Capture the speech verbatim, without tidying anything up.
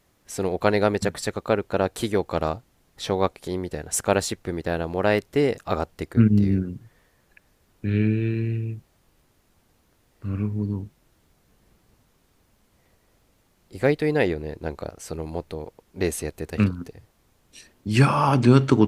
そのお金がめちゃくちゃかかるから企業から奨学金みたいなスカラシップみたいなのもらえて上がっていくうっていう。ん。ええ、なるほど。意外といないよね、なんかその元レースやってたうん。人って。いやー、出会ったこ